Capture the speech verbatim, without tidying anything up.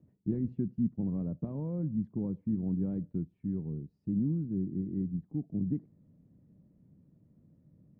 Éric Ciotti prendra la parole, discours à suivre en direct sur CNews et, et, et discours qu'on déclare.